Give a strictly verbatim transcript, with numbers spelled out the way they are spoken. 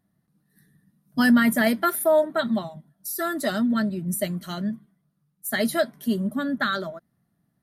外賣仔不慌不忙，雙掌混圓成盾，使出乾坤大挪移